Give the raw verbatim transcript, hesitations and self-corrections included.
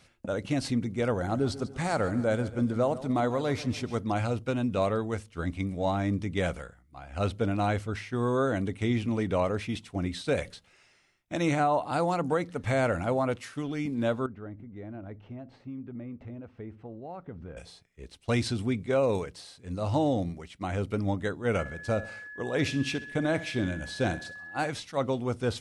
that I can't seem to get around is the pattern that has been developed in my relationship with my husband and daughter with drinking wine together. My husband and I for sure, and occasionally daughter, she's twenty-six. Anyhow, I want to break the pattern. I want to truly never drink again, and I can't seem to maintain a faithful walk of this. It's places we go. It's in the home, which my husband won't get rid of. It's a relationship connection, in a sense. I've struggled with this